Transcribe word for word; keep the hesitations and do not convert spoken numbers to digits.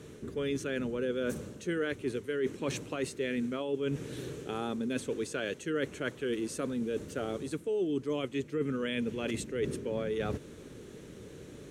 Queensland or whatever, Toorak is a very posh place down in Melbourne, um, and that's what we say. A Toorak tractor is something that uh, is a four-wheel drive just driven around the bloody streets by uh,